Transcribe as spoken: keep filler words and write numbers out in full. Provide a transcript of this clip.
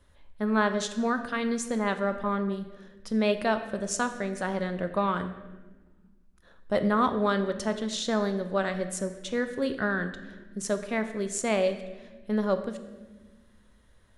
and lavished more kindness than ever upon me to make up for the sufferings I had undergone. But not one would touch a shilling of what I had so cheerfully earned and so carefully saved in the hope of